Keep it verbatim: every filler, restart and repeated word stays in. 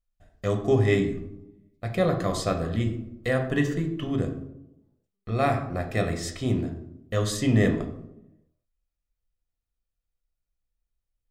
é o correio. Aquela calçada ali é a prefeitura. Lá, naquela esquina, é o cinema.